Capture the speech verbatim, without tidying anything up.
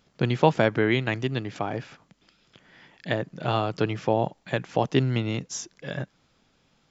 twenty-fourth February nineteen twenty-five at uh twenty four at fourteen minutes at